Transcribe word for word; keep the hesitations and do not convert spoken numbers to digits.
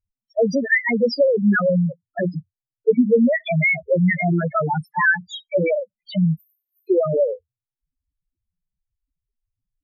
I just, I just feel like knowing, like, because when you're in it, when you're in, like, a rough patch, it can feel